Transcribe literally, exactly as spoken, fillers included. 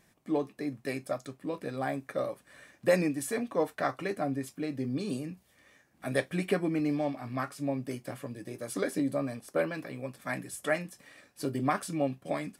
plot the data to plot a line curve. Then in the same curve, calculate and display the mean and the applicable minimum and maximum data from the data. So let's say you've done an experiment and you want to find the strength. So the maximum point